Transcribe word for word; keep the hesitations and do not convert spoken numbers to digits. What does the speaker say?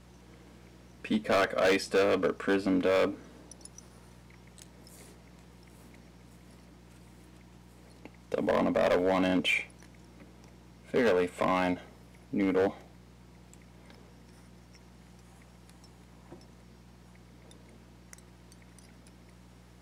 Peacock Ice Dub or Prism Dub. Dub on about a one inch, fairly fine noodle.